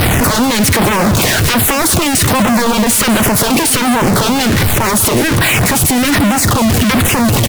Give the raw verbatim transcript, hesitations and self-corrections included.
Grønlandsbureau, hvor forskningsgruppeleder ved Center for Folkesundhed i Grønland, F O R C Ø, Christina Wiskrup Lütken